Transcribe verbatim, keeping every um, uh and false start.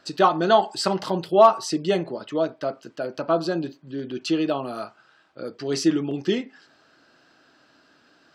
et cetera. Maintenant, cent trente-trois, c'est bien, quoi. Tu vois, tu n'as pas besoin de, de, de tirer dans la, euh, pour essayer de le monter.